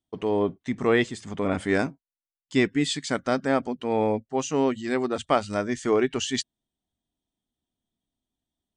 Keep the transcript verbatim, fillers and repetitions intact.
από το τι προέχει στη φωτογραφία και επίσης εξαρτάται από το πόσο γυρεύοντας πας. Δηλαδή θεωρεί το σύστημα